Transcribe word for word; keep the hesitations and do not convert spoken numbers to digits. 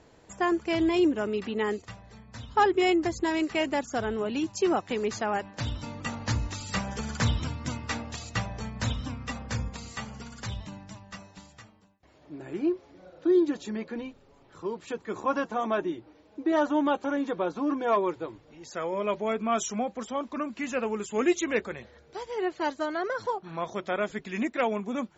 هستند که نعیم را می بینند. حال بیاین بشنوین که در سارنوالی چی واقع می شود. نعیم، تو اینجا چی میکنی؟ خوب شد که خودت آمدی. بی از اون مطر اینجا به زور می آوردم. این سوالا باید ما از شما پرسان کنم که اینجا در ولسوالی چی میکنی؟ پدر فرزانه، من خو من خو طرف کلینیک روان بودم